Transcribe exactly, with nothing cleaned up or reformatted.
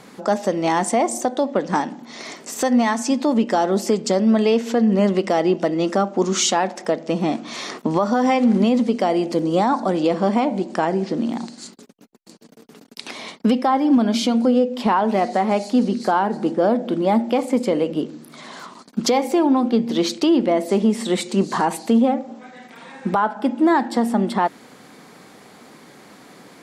का संन्यास है सतो प्रधान। सन्यासी तो विकारों से जन्म ले फिर निर्विकारी बनने का पुरुषार्थ करते हैं। वह है निर्विकारी दुनिया और यह है विकारी दुनिया। विकारी मनुष्यों को यह ख्याल रहता है कि विकार बिगड़ दुनिया कैसे चलेगी। जैसे उनकी दृष्टि वैसे ही सृष्टि भासती है। बाप कितना अच्छा समझा